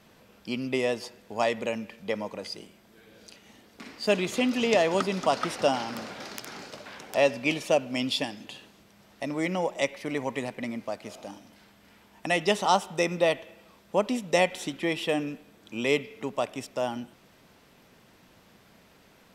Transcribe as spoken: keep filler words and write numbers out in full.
India's vibrant democracy. So recently I was in Pakistan, as Gil Sahab mentioned, and we know actually what is happening in Pakistan. And I just asked them that, what is that situation led to Pakistan